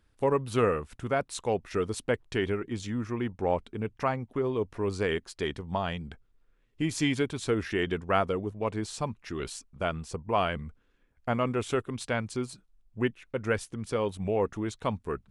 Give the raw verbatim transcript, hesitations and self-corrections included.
For observe, to that sculpture the spectator is usually brought in a tranquil or prosaic state of mind. He sees it associated rather with what is sumptuous than sublime, and under circumstances which address themselves more to his comfort